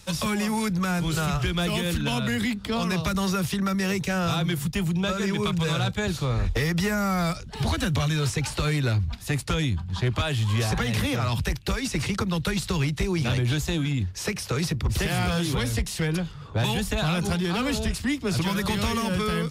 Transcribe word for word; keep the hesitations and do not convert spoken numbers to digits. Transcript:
Hollywood, man. Vous foutez de ma gueule. Américain, on n'est pas dans un film américain. Ah, mais foutez-vous de ma gueule, mais pas pendant l'appel, quoi. Eh bien, pourquoi t'as parlé de sextoy, là? Sextoy, je sais pas, j'ai dû... C'est pas écrire, alors Tectoy s'écrit comme dans Toy Story, T O Y. Non, mais je sais, oui. Sextoy, c'est pas... C'est un jouet sexuel. Bah, bon, je sais. Hein, bon, non, mais je t'explique, parce que... Tout le monde est content, là, on peut...